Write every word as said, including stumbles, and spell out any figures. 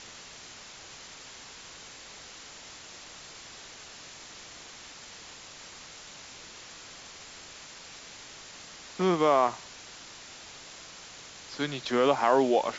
对吧？所以你觉得还是我